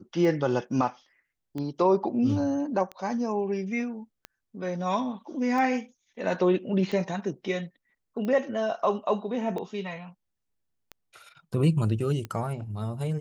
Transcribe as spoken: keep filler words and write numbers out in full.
Tiên và Lật Mặt thì tôi cũng Ừ. ờ, đọc khá nhiều review về nó cũng thấy hay, thế là tôi cũng đi xem Thám Tử Kiên. Không biết ờ, ông ông có biết hai bộ phim này không? Tôi biết mà tôi chưa gì coi mà thấy